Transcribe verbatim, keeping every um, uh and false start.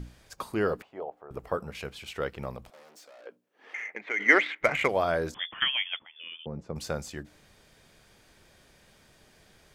It's clear appeal for the partnerships you're striking on the plan side. And so you're specialized in some sense. You're